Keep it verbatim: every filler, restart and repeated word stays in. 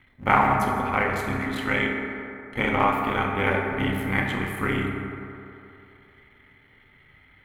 balance with the highest interest rate, pay it off, get out of debt, be financially free.